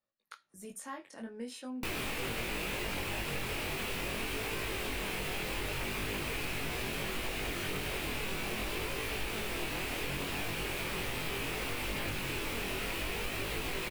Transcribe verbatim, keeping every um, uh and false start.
Sie zeigt eine Mischung